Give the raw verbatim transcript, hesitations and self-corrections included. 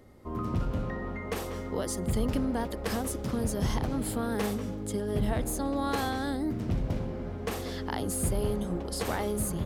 Wasn't thinking about the consequence of having fun till it hurt someone. I ain't saying who was right, see,